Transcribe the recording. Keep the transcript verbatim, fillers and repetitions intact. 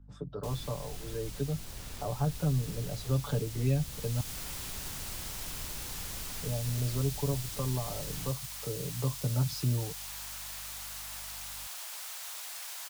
في الدراسة أو زي كده، أو حتى من أسباب خارجية، لأن يعني بالنسبة لي الكورة بتطلع الضغط الضغط النفسي